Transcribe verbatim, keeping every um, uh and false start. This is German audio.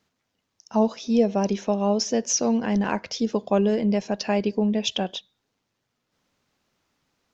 Auch hier war die Voraussetzung eine aktive Rolle in der Verteidigung der Stadt.